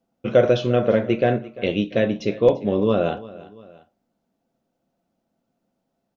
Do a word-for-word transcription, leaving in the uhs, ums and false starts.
Elkartasuna praktikan egikaritzeko modua da.